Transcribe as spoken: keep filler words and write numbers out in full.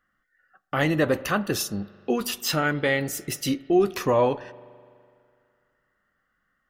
Eine der bekanntesten Old-Time-Bands ist die Old Crow.